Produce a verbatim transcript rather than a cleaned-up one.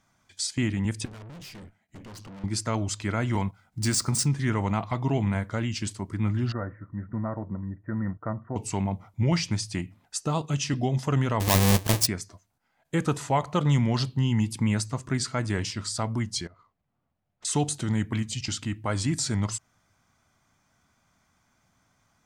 В сфере нефтедобычи и то, что Мангистаускый район, где сконцентрировано огромное количество принадлежащих международным нефтяным консорциумам мощностей, стал очагом формирования протестов. Этот фактор не может не иметь места в происходящих событиях. Собственные политические позиции Нурсултана